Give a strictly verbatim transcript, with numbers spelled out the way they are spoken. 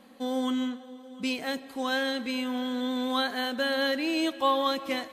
بأكواب وأباريق وكأس